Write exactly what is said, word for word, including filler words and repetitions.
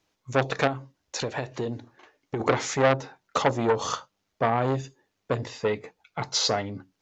fodca, trefhedyn, bywgraffiad, cofiwch, baedd, benthyg, atsain.